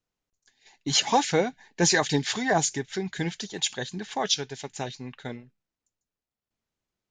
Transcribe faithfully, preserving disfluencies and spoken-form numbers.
Ich hoffe, dass wir auf den Frühjahrsgipfeln künftig entsprechende Fortschritte verzeichnen können.